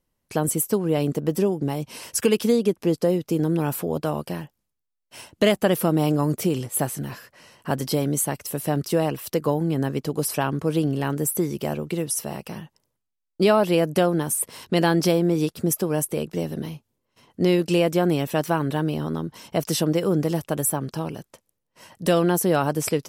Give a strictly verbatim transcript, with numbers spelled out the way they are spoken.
Gotlands historia inte bedrog mig skulle kriget bryta ut inom några få dagar. Berättade för mig en gång till, Sassenach, hade Jamie sagt för femtioelfte gången när vi tog oss fram på ringlande stigar och grusvägar. Jag red Donas medan Jamie gick med stora steg bredvid mig. Nu gled jag ner för att vandra med honom eftersom det underlättade samtalet. Donas och jag hade slutit